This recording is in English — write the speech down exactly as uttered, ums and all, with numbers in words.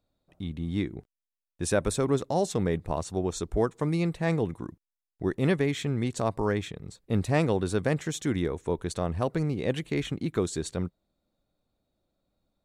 e d u. This episode was also made possible with support from the Entangled Group, where innovation meets operations. Entangled is a venture studio focused on helping the education ecosystem